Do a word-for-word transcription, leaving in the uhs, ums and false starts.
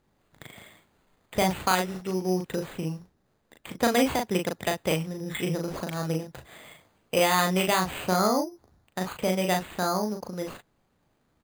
que é a fase do luto, assim, que também se aplica para términos de relacionamento. É a negação, acho que é a negação no começo